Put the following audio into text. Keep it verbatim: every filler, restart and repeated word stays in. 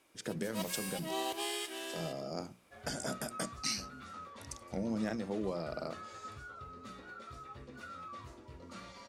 كان بيعمل ماتشات جامده. ف عموما يعني هو